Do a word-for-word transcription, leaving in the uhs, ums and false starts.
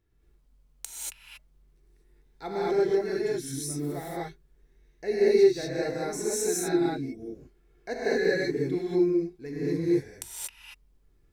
Ame aɖe nye du si me fafa eye dzadzraɖo sesẽ na li o. Ete ɖe gbedoxɔ ŋu le nyihe.